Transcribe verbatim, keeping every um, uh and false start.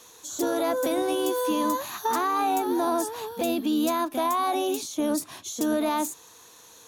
Should I believe you? I am lost, baby, I've got issues. Should I